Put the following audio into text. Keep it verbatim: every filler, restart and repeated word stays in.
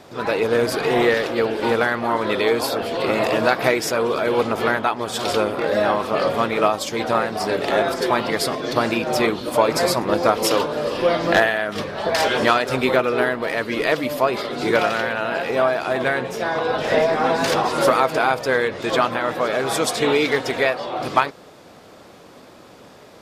That you lose, you, you, you learn more when you lose. In, in that case, I, I wouldn't have learned that much because uh, you know I've, I've only lost three times out of twenty or something, twenty-two fights or something like that. So, um, you know, I think you got to learn with every every fight. You got to learn. And, you know, I, I learned for after after the John Howard fight. I was just too eager to get the bank.